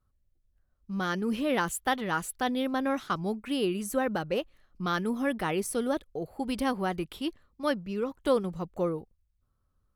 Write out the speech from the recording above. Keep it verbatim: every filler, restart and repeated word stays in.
মানুহে ৰাস্তাত ৰাস্তা নিৰ্মাণৰ সামগ্ৰী এৰি যোৱাৰ বাবে মানুহৰ গাড়ী চলোৱাত অসুবিধা হোৱা দেখি মই বিৰক্ত অনুভৱ কৰোঁ।